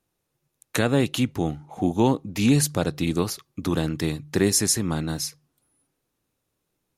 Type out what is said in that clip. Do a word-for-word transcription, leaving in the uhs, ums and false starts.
Cada equipo jugó diez partidos durante trece semanas.